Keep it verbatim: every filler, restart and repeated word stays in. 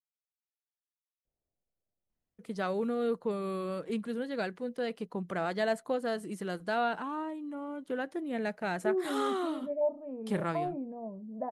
Que ya uno, co- incluso uno llegaba al punto de que compraba ya las cosas y se las daba. Ay, no, yo la tenía en la casa. Uy, sí, ¡Ah! era ¡Qué horrible. rabia! Ay, no.